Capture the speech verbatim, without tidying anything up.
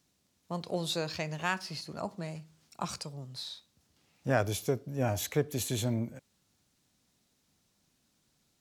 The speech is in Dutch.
Want onze generaties doen ook mee, achter ons. Ja, dus dat, ja, script is dus een...